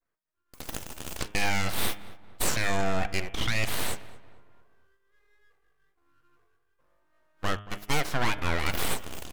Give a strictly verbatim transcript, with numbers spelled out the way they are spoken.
Yes, so in case... Well, it's not for right now,